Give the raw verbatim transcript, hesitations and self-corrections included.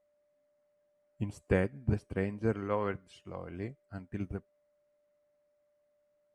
Instead, the stranger lowered slowly until the